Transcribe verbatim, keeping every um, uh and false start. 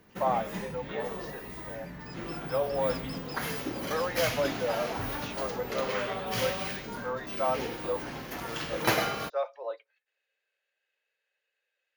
Five in Oklahoma City, and no one. Murray had like a short window where he was like getting Murray shots and no stuff, but like